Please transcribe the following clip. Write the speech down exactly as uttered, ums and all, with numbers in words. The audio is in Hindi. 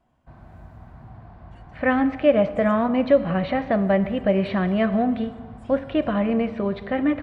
फ्रांस के रेस्तरां में जो भाषा संबंधी परेशानियां होंगी उसके बारे में सोचकर मैं